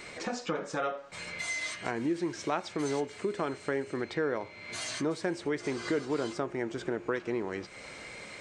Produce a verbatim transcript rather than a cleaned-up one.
Test joint setup. I am using slats from an old futon frame for material. No sense wasting good wood on something I'm just going to break anyways.